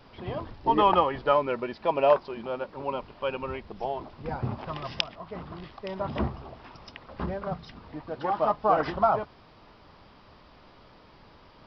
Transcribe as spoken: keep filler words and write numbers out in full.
See him? Oh, no, no, he's down there, but he's coming out, so you won't have to fight him underneath the bone. Yeah, he's coming up front. Okay, you stand up. Stand up. Get that Walk up front. Come out.